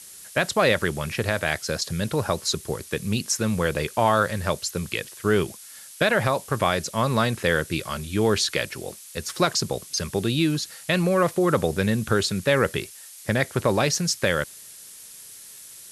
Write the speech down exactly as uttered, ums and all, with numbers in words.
That's why everyone should have access to mental health support that meets them where they are and helps them get through. BetterHelp provides online therapy on your schedule. It's flexible, simple to use, and more affordable than in-person therapy. Connect with a licensed therapist